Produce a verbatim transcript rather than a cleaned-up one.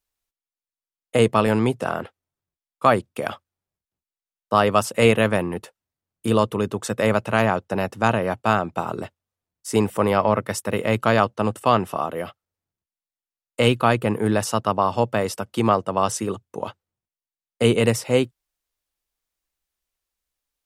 Ei paljon mitään. Kaikkea. Taivas ei revennyt. Ilotulitukset eivät räjäyttäneet värejä pään päälle. Sinfoniaorkesteri ei kajauttanut fanfaaria. Ei kaiken ylle satavaa hopeista kimaltavaa silppua. Ei edes heik...